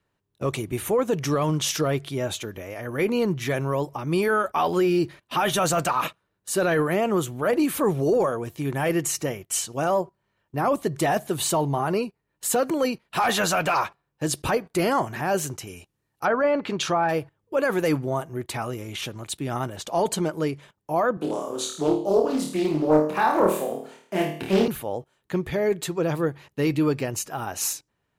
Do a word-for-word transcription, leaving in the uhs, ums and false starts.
Okay, before the drone strike yesterday, Iranian General Amir Ali Hajizadeh said Iran was ready for war with the United States. Well, now with the death of Soleimani, suddenly Hajizadeh has piped down, hasn't he? Iran can try whatever they want in retaliation, let's be honest. Ultimately, our blows will always be more powerful and painful compared to whatever they do against us.